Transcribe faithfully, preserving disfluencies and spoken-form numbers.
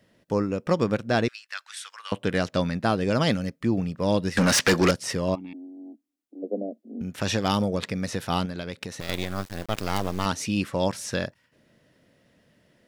Apple, proprio per dare vita a questo prodotto in realtà aumentato, che oramai non è più un'ipotesi, una speculazione, come facevamo qualche mese fa nella vecchia serie, no? Se ne parlava, ma sì, forse